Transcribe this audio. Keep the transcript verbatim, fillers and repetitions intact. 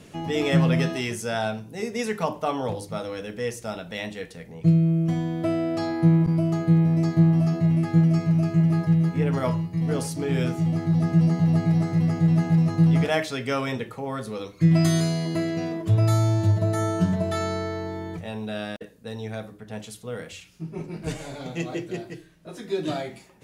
Being able to get these, um, these are called thumb rolls, by the way. They're based on a banjo technique. You get them real, real smooth. You can actually go into chords with them. And uh, then you have a pretentious flourish. I like that. That's a good, like,